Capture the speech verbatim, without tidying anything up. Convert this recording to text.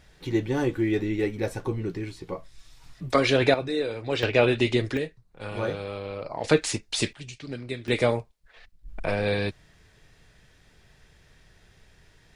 qu'il est bien et qu'il y a des, il a sa communauté, je sais pas. Ben, j'ai regardé, euh, moi j'ai regardé des gameplays. Euh, ouais. En fait, c'est, c'est plus du tout le même gameplay qu'avant. Euh,